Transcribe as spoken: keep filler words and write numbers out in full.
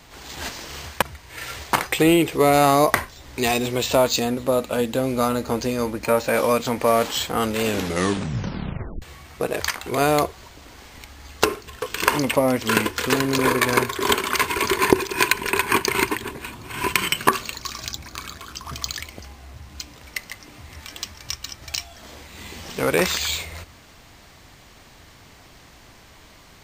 Cleaned, well, yeah, this is my start end, but I don't gonna continue because I ordered some parts on the internet. Whatever. Well, on the part we cleaning it again. There it is.